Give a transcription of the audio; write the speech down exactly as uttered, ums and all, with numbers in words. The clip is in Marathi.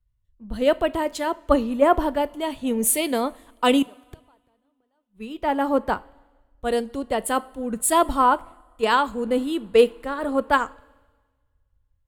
भयपटाच्या पहिल्या भागातल्या हिंसेनं आणि रक्तपातानं मला वीट आला होता, परंतु त्याचा पुढचा भाग त्याहूनही बेकार होता.